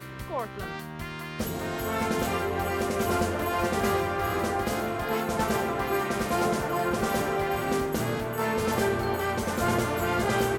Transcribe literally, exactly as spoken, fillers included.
Scotland.